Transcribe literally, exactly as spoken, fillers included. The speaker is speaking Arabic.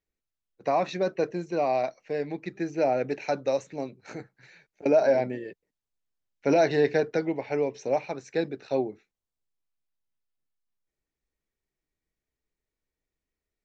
ما تعرفش بقى انت تنزل على فاهم، ممكن تنزل على بيت حد اصلا. فلا يعني، فلا هي كانت تجربة حلوة بصراحة، بس كانت بتخوف.